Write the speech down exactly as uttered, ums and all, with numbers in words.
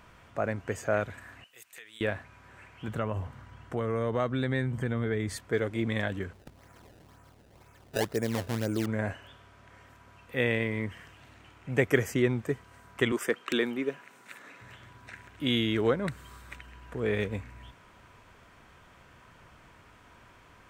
para empezar este día de trabajo. Probablemente no me veis, pero aquí me hallo. Ahí tenemos una luna eh, decreciente que luce espléndida. Y bueno, pues